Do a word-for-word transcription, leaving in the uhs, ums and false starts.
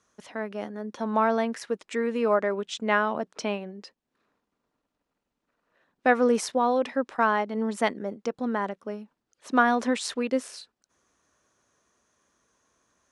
with her again until Marlanx withdrew the order which now obtained. Beverly swallowed her pride and resentment diplomatically, smiled her sweetest